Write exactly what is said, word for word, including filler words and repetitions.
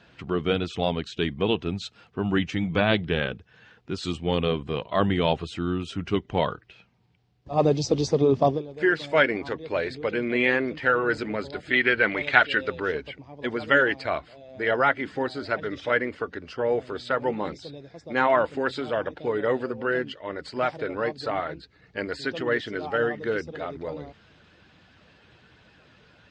to prevent Islamic State militants from reaching Baghdad. This is one of the army officers who took part. Fierce fighting took place, but in the end, terrorism was defeated and we captured the bridge. It was very tough. The Iraqi forces have been fighting for control for several months. Now our forces are deployed over the bridge on its left and right sides, and the situation is very good, God willing.